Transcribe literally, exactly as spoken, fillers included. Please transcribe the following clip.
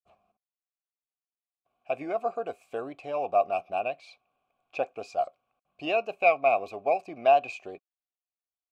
Have you ever heard a fairy tale about mathematics? Check this out. Pierre de Fermat was a wealthy magistrate